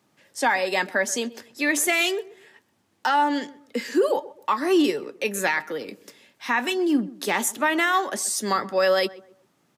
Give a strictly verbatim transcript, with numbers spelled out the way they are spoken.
Sorry again, Percy. You were saying, um, who are you exactly? Haven't you guessed by now? A smart boy like